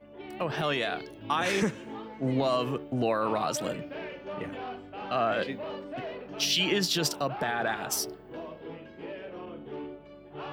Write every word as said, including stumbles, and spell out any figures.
Oh, hell yeah. I love Laura Roslin. Yeah. Uh, she is just a badass.